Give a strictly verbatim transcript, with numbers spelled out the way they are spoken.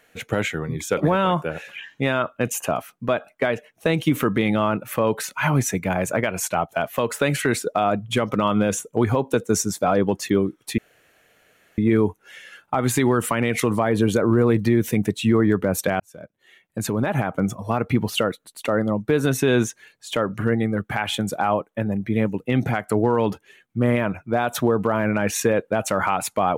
much pressure when you set me well, up like that. Yeah, it's tough. But guys, thank you for being on, folks. I always say, guys, I got to stop that. Folks, thanks for uh, jumping on this. We hope that this is valuable to, to you. Obviously, we're financial advisors that really do think that you're your best asset. And so when that happens, a lot of people start starting their own businesses, start bringing their passions out, and then being able to impact the world. Man, that's where Brian and I sit. That's our hot spot.